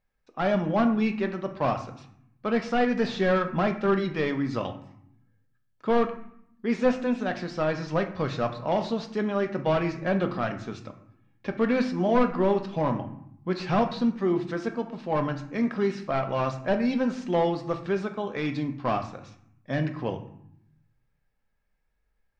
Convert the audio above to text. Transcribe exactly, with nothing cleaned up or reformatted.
I am one week into the process, but excited to share my thirty-day results. Quote, resistance exercises like push-ups also stimulate the body's endocrine system to produce more growth hormone, which helps improve physical performance, increase fat loss, and even slows the physical aging process. End quote.